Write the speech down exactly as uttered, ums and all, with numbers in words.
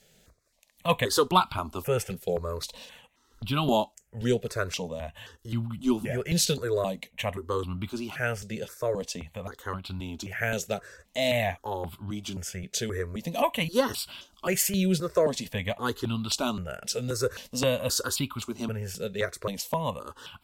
Okay, so Black Panther, first and foremost. Do you know what? Real potential there. You, you'll, yeah. you'll instantly like Chadwick Boseman because he has the authority that that character needs. He has that air of regency to him. We think, okay, yes, I see you as an authority figure. I can understand that. And there's a there's a, a, a sequence with him and his uh, the actor playing his father,